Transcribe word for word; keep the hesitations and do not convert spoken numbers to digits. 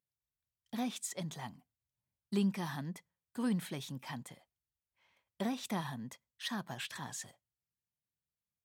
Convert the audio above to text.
Rechts entlang. Linker Hand Grünflächenkante. Rechter Hand Schaperstraße.